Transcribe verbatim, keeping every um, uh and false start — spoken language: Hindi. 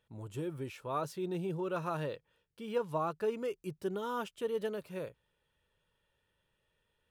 मुझे विश्वास ही नहीं हो रहा है कि यह वाकई में इतना आश्चर्यजनक है।